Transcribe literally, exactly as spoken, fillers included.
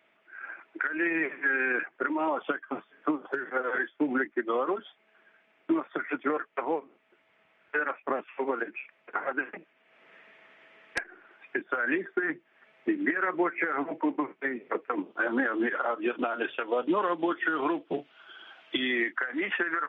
Калі прымалася Конституцыя Рэспублікі Беларусь девяносто четвёртого года, распрацоўвалі спецыялісты, і две рабочие группы были, потом они объединялись в одну рабочую группу, и комиссия